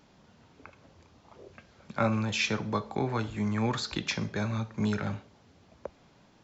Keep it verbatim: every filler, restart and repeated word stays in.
анна щербакова юниорский чемпионат мира